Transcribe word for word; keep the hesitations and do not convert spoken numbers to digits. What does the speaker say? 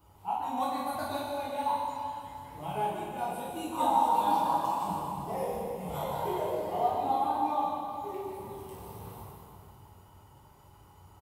આપણી મોટી પતંગ લટકવા ગયા મારા દીકરા સતી ગયા